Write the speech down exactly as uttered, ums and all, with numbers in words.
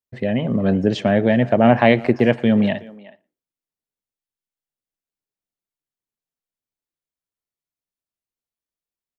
يعني ما بانزلش معاكم يعني، فباعمل حاجات كتيرة في يومي يعني.